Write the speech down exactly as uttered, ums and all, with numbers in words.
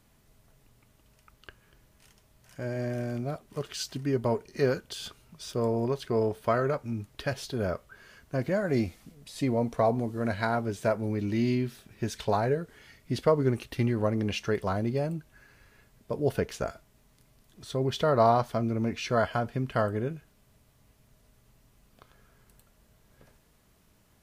And that looks to be about it. So let's go fire it up and test it out. Now I can already see one problem we're going to have is that when we leave his collider, he's probably going to continue running in a straight line again. But we'll fix that. So we start off, I'm going to make sure I have him targeted.